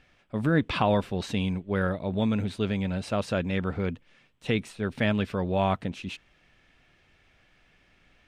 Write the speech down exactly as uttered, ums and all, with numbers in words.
a very powerful scene where a woman who's living in a South Side neighborhood takes their family for a walk, and she